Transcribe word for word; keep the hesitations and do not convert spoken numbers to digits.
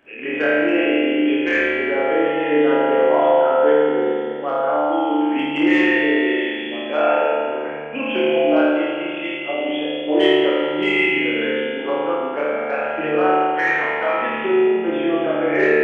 Les années, vous avez la différence avec Macambo, Villiers, Magal, tout ce monde-là est ici à Bruxelles. On est comme dit, sous l'ordre de Castéra, présent. Tandis que M. Caperet